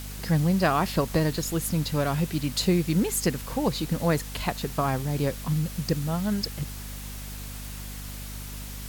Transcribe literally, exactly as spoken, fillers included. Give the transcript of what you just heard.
and Linda, I felt better just listening to it. I hope you did too. If you missed it, of course, you can always catch it via radio on demand at